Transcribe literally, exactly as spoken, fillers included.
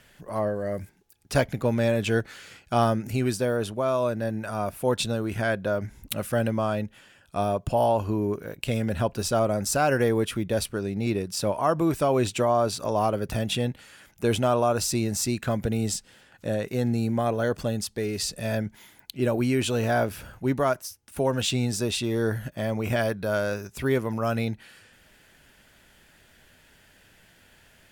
our uh, technical manager. Um, he was there as well. And then uh, fortunately, we had uh, a friend of mine, uh, Paul, who came and helped us out on Saturday, which we desperately needed. So our booth always draws a lot of attention. There's not a lot of C N C companies uh, in the model airplane space. And, you know, we usually have, we brought four machines this year, and we had uh, three of them running.